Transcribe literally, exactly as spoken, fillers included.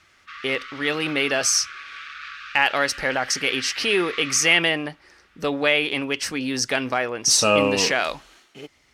it really made us, at Ars Paradoxica H Q, examine the way in which we use gun violence so, in the show.